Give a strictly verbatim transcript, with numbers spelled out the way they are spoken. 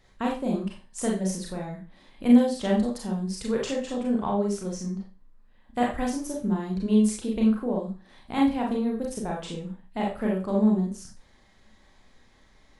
"I think," said Missus Ware, in those gentle tones to which her children always listened, "that presence of mind means keeping cool and having your wits about you at critical moments."